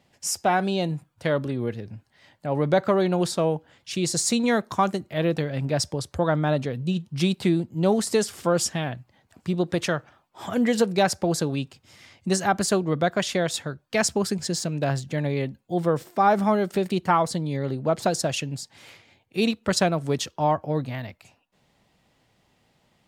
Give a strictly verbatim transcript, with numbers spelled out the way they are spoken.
spammy and terribly written. Now, Rebecca Reynoso, she is a senior content editor and guest post program manager at G two, knows this firsthand. People pitch her hundreds of guest posts a week. In this episode, Rebecca shares her guest posting system that has generated over five hundred fifty thousand yearly website sessions, eighty percent of which are organic.